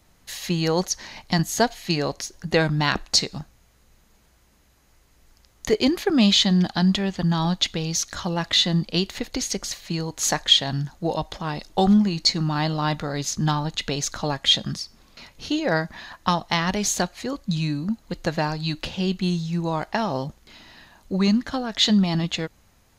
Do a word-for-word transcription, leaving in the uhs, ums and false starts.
fields and subfields they're mapped to. The information under the Knowledge Base Collection eight fifty-six field section will apply only to my library's Knowledge Base collections. Here, I'll add a subfield U with the value K B U R L. When Collection Manager